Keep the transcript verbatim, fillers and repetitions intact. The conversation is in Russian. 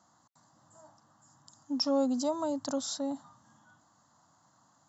джой где мои трусы